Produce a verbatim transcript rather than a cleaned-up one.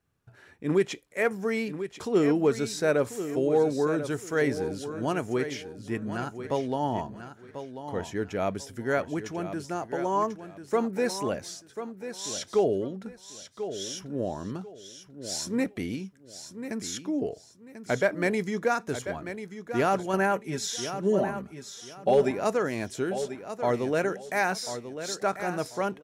in which every in which clue every was a set of four words or phrases, one of which did not belong. Of course, your job is to figure out which one does not belong from this list. Scold, swarm, snippy, and school. I bet many of you got this one. The odd one out is swarm. All the other answers are the letter S stuck on the front